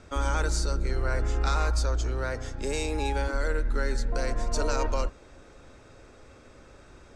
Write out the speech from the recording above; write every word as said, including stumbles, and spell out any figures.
Know how to suck it right, I taught you right. You ain't even heard of Grace Bay till I bought